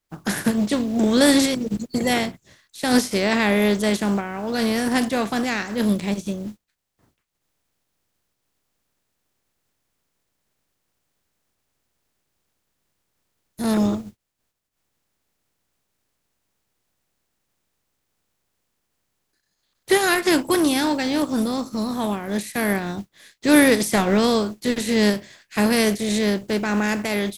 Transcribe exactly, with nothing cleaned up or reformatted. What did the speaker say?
就无论是你是在上学还是在上班，我感觉他就要放假就很开心。嗯对啊，而且过年我感觉有很多很好玩的事儿啊，就是小时候就是还会就是被爸妈带着